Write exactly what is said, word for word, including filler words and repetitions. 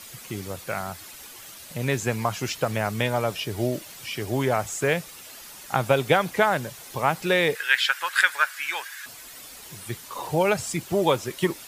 כאילו אתה, אין איזה משהו שאתה מאמר עליו שהוא, שהוא יעשה, אבל גם כאן, פרט לרשתות חברתיות, וכל הסיפור הזה, כאילו,